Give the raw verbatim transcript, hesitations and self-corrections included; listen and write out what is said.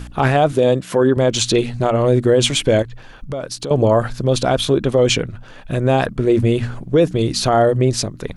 I have then, for your majesty, not only the greatest respect, but still more, the most absolute devotion. And that, believe me, with me, sire, means something.